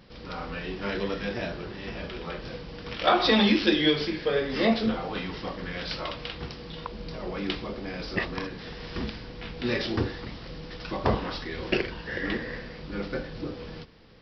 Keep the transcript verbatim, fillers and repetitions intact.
Nah, man, how you gonna let that happen? It ain't happen like that. I'm telling you, said U F C fight you want to. Nah, wear your fucking ass out. Nah, wear your fucking ass out, man. Next one. Fuck off my scale. Matter of fact, look.